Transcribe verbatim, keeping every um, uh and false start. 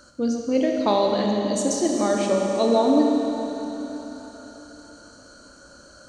Was later called as an assistant marshal along with